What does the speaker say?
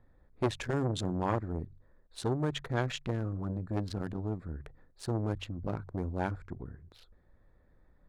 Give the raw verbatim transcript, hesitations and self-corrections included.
His terms are moderate, so much cash down when the goods are delivered, so much in blackmail afterwards.